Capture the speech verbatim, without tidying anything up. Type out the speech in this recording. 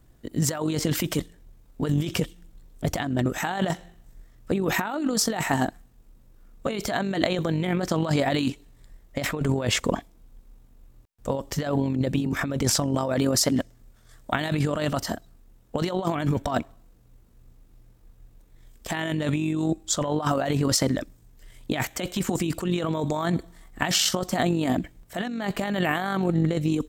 زاوية الفكر والذكر، يتأمل حاله ويحاول إصلاحها، ويتأمل أيضا نعمة الله عليه فيحمده ويشكره. فهو اقتداء من النبي محمد صلى الله عليه وسلم. وعن أبي هريرة رضي الله عنه قال: كان النبي صلى الله عليه وسلم يعتكف في كل رمضان عشرة أيام، فلما كان العام الذي